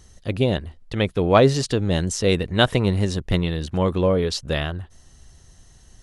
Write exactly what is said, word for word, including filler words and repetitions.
Again, to make the wisest of men say that nothing in his opinion is more glorious than